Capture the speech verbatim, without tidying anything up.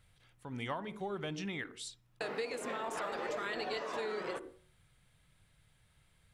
From the Army Corps of Engineers. The biggest milestone that we're trying to get to is